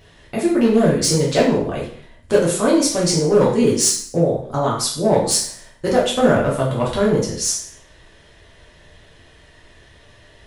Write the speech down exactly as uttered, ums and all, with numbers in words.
Everybody knows, in a general way, that the finest place in the world is, or alas was, the Dutch borough of Van der Wacht-Eimiters.